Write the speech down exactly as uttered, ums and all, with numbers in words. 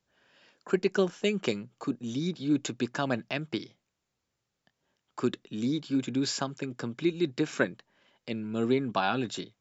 Critical thinking could lead you to become an M P, could lead you to do something completely different in marine biology,